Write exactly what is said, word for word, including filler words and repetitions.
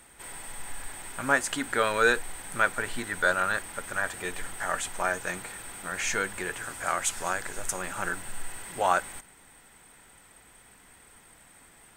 I might keep going with it. I might put a heated bed on it, but then I have to get a different power supply, I think. Or I should get a different power supply, because that's only one hundred watt.